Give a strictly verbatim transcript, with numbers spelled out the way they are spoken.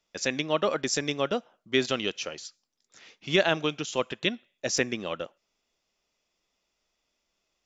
ascending order or descending order based on your choice. Here I'm going to sort it in ascending order.